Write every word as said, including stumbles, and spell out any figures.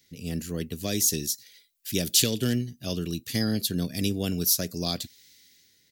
Android devices. If you have children, elderly parents, or know anyone with psychological